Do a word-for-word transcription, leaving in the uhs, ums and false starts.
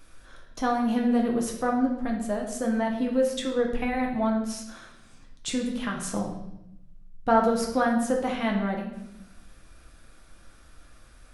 telling him that it was from the princess and that he was to repair at once to the castle. Baldos glanced at the handwriting.